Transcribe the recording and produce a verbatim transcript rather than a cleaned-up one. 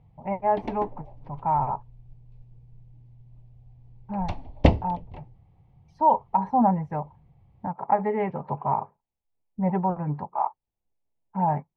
エアーズロックとか、はい。あ、そう、あ、そうなんですよ。なんかアデレードとか、メルボルンとか、はい。